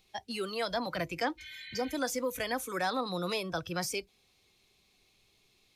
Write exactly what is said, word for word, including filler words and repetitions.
i Unió Democràtica ja han fet la seva ofrena floral al monument del que va ser